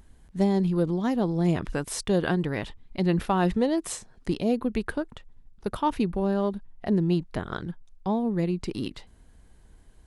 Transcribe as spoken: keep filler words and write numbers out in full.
Then he would light a lamp that stood under it, and in five minutes the egg would be cooked, the coffee boiled, and the meat done, all ready to eat.